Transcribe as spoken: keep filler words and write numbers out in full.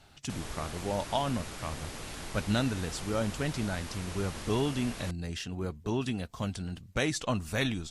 to be proud of or are not proud of. But nonetheless, we are in twenty nineteen. We are building a nation. We are building a continent based on values,